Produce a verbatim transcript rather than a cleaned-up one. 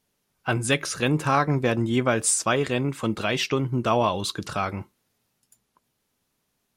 An sechs Renntagen werden jeweils zwei Rennen von drei Stunden Dauer ausgetragen.